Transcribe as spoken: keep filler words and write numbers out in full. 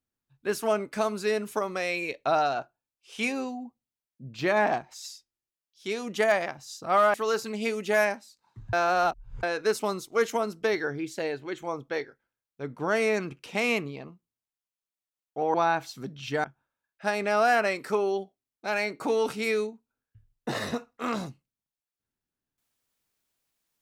This one comes in from a uh, Hugh Jass. Hugh Jass. All right, for listening, Hugh Jass. Uh, uh, this one's, which one's bigger? He says, which one's bigger? The Grand Canyon or wife's vagina? Hey, now that ain't cool. That ain't cool, Hugh.